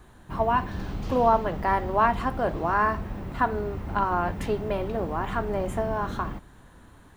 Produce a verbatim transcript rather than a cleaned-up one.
เพราะว่ากลัวเหมือนกันว่าถ้าเกิดว่าทำทรีทเมนต์หรือว่าทำเลเซอร์ค่ะ